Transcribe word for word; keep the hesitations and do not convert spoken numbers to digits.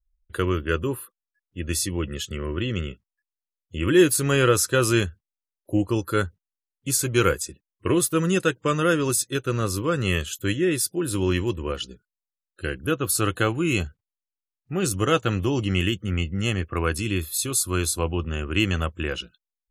сороковых годов и до сегодняшнего времени являются мои рассказы «Куколка» и «Собиратель». Просто мне так понравилось это название, что я использовал его дважды. Когда-то в сороковые мы с братом долгими летними днями проводили все свое свободное время на пляже.